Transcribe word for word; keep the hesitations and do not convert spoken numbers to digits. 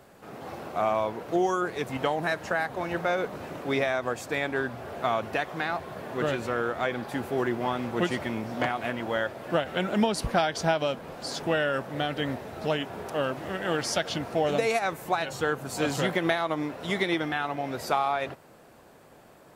Uh, or if you don't have track on your boat, we have our standard uh, deck mount, which right. is our item two forty-one, which, which you can mount anywhere. Right, and, and most kayaks have a square mounting plate or, or section for them. They have flat yeah. surfaces. Right. You can mount them. You can even mount them on the side.